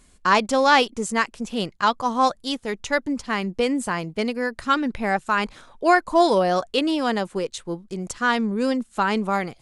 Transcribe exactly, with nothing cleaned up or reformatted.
iDelight does not contain alcohol, ether, turpentine, benzine, vinegar, common paraffine, or coal oil, any one of which will in time ruin fine varnish.